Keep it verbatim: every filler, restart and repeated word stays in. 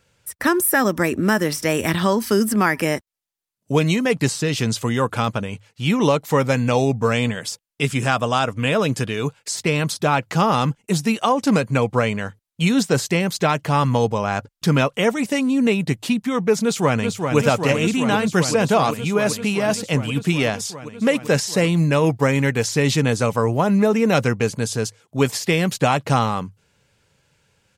Come celebrate Mother's Day at Whole Foods Market. When you make decisions for your company, you look for the no-brainers. If you have a lot of mailing to do, Stamps dot com is the ultimate no-brainer. Use the Stamps dot com mobile app to mail everything you need to keep your business running with up to eighty-nine percent off U S P S and U P S. Make the same no-brainer decision as over one million other businesses with Stamps dot com.